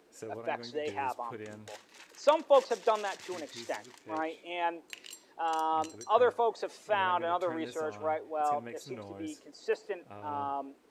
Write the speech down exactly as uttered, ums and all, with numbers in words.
so effects they have on people. In Some folks have done that to an extent, right? And um, other folks have found in other research, right, well, there seems to be consistent um,